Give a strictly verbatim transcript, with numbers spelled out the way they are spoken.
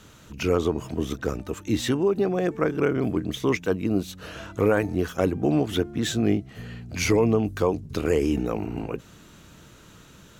джазовых музыкантов. И сегодня в моей программе будем слушать один из ранних альбомов, записанный Джоном Колтрейном.